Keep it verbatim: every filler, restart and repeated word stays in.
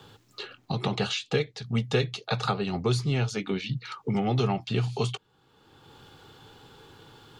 En tant qu'architecte, Witek a travaillé en Bosnie-Herzégovine au moment de l'Empire austro-hongrois.